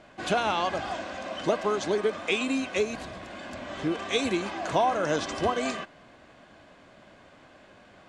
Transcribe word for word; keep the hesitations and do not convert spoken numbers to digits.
Town. Clippers lead it eighty-eight to eighty. Carter has twenty.